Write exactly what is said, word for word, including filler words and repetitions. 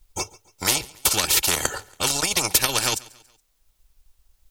Meet PlushCare, a leading telehealth